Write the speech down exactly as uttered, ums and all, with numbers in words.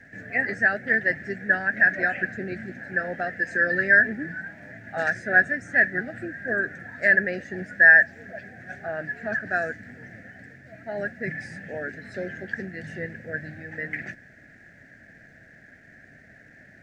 yeah. is out there that did not have the opportunity to know about this earlier. Mm-hmm. uh, so as I said, we're looking for animations that um, talk about politics or the social condition or the human